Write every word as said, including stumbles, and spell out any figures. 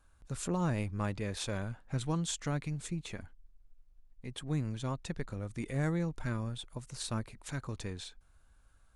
The fly, my dear sir, has one striking feature. Its wings are typical of the aerial powers of the psychic faculties.